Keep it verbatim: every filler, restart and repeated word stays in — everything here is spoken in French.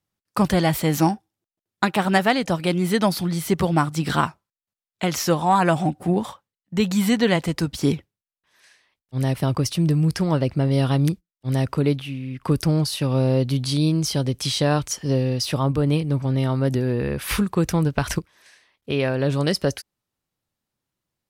Quand elle a seize ans, un carnaval est organisé dans son lycée pour Mardi Gras. Elle se rend alors en cours, déguisée de la tête aux pieds. On a fait un costume de mouton avec ma meilleure amie. On a collé du coton sur euh, du jean, sur des t-shirts, euh, sur un bonnet. Donc on est en mode euh, full coton de partout. Et euh, la journée se passe tout.